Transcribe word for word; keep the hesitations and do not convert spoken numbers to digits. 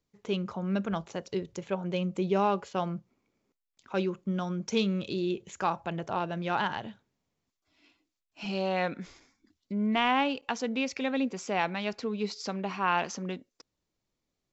allting kommer på något sätt utifrån. Det är inte jag som har gjort någonting i skapandet av vem jag är. Eh, nej, alltså det skulle jag väl inte säga. Men jag tror just som det här som du